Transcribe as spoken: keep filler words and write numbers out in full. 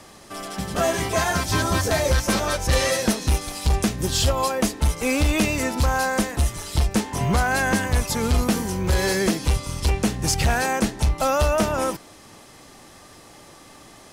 But you gotta choose heads or tails. The choice is mine, mine to make. This kind